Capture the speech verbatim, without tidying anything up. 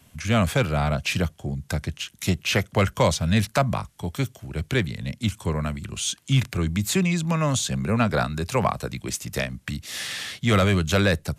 Giuliano Ferrara ci racconta che, c- che c'è qualcosa nel tabacco che cura e previene il coronavirus. Il proibizionismo non sembra una grande trovata di questi tempi. Io l'avevo già letta